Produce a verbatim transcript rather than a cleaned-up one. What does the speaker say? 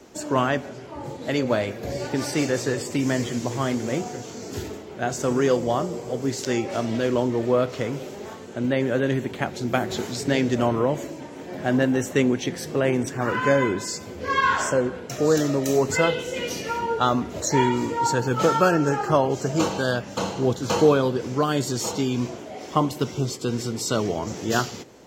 Subscribe. Anyway, you can see there's a steam engine behind me. That's the real one. Obviously, um, no longer working. And named, I don't know who the captain backs it was named in honour of. And then this thing which explains how it goes. So boiling the water um, to so, so burning the coal to heat the water's boiled. It rises steam, pumps the pistons, and so on. Yeah.